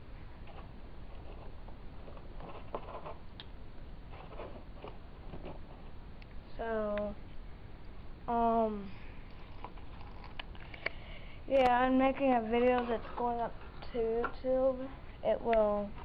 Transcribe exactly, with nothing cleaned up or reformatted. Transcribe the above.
So, um, yeah, I'm making a video that's going up to YouTube. It will